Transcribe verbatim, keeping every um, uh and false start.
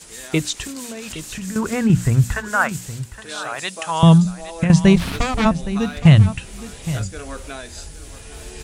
It's too late to do anything tonight, decided Tom as they threw up the tent. That's gonna work nice.